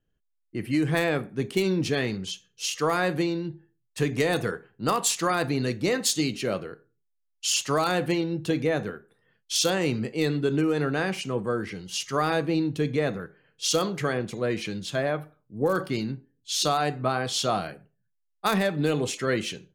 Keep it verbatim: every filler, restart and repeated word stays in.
If you have the King James, striving together, not striving against each other, striving together. Same in the New International Version, striving together. Some translations have working side by side. I have an illustration.